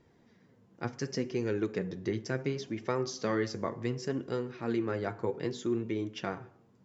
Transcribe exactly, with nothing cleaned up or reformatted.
After taking a look at the database we found stories about Vincent Ng, Halimah Yacob and Soo Bin Chua